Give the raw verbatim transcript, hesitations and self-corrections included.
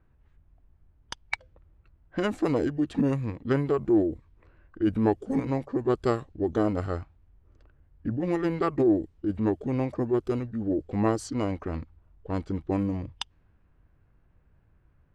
Hemfa na ibotumi ahu Linda Dow, edwumakuo no nkorobata wɔ Ghana ha. Ibohu Linda Dow, edwumakuo no nkorobata no bi wɔ Kumasi na Nkran, Kwantempɔn no mu.